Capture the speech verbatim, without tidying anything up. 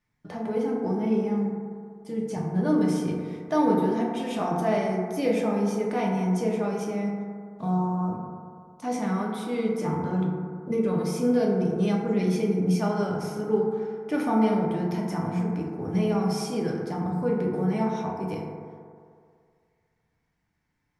它不会像国内一样就是讲的那么细，但我觉得它至少在介绍一些概念，介绍一些呃他想要去讲的那种新的理念或者一些营销的思路，这方面我觉得他讲的是比国内要细的，讲的会比国内要好一点。